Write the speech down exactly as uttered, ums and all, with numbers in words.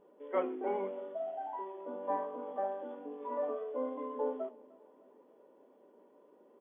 Because food.